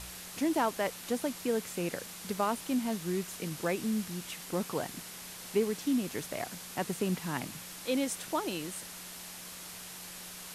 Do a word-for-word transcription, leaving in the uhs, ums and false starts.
Turns out that, just like Felix Sater, Dvoskin has roots in Brighton Beach, Brooklyn. They were teenagers there at the same time. In his twenties,